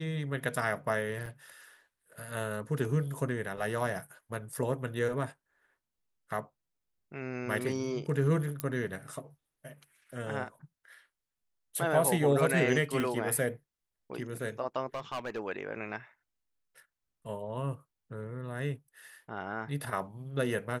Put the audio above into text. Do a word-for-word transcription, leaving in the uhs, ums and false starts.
ที่มันกระจายออกไปเอ่อผู้ถือหุ้นคนอื่นอ่ะรายย่อยอ่ะมันโฟลตมันเยอะป่ะครับอืมหมายถึมีงผู้ถือหุ้นคนอื่นอ่ะเขาเอออ่ะฮะเฉไม่ไม่พาะซีอีโอผมผมดูในเขาถือเนี่ยกี่กูรูไงกี่เปอร์เซ็นต์อุ้ยกี่เปอร์เซ็นต์ต้องต้องต้องเข้าไปดูดิแป๊บนึงนะอ๋อเอออะไรอ่นี่าถามละเอียดมาก